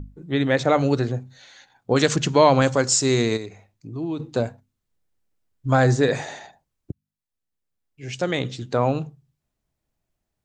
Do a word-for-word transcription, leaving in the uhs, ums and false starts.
Vira e mexe, ela muda, já. Hoje é futebol, amanhã pode ser luta, mas é justamente. Então,